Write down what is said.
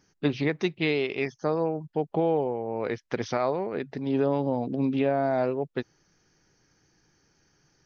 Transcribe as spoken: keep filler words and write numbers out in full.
Pues fíjate que he estado un poco estresado, he tenido un día algo pesado